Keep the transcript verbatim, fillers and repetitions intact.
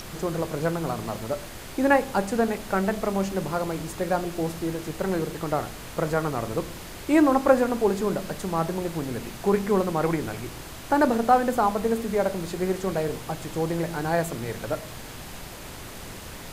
ുള്ള പ്രചരണങ്ങളാണ് നടന്നത്. ഇതിനായി അച്ചു തന്നെ കണ്ടന്റ് പ്രൊമോഷന്റെ ഭാഗമായി ഇൻസ്റ്റാഗ്രാമിൽ പോസ്റ്റ് ചെയ്ത ചിത്രങ്ങൾ ഉയർത്തിക്കൊണ്ടാണ് പ്രചരണം നടന്നതും. ഈ നുണപ്രചരണം പൊളിച്ചുകൊണ്ട് അച്ചു മാധ്യമങ്ങൾക്ക് മുന്നിലെത്തി കുറിക്കുള്ളെന്ന് മറുപടിയും നൽകി. തന്റെ ഭർത്താവിന്റെ സാമ്പത്തിക സ്ഥിതി അടക്കം വിശദീകരിച്ചുകൊണ്ടായിരുന്നു അച്ചു ചോദ്യങ്ങളെ അനായാസം നേരിട്ടത്.